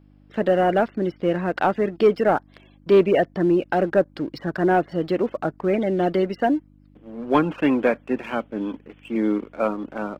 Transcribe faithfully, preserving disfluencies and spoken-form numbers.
federaalaaf ministeera haqaaf ergee jira. Deebii attamii argattu isa kanaaf isa jedhuuf akkuen ennaa deebisan. One thing that did happen, if you um, uh,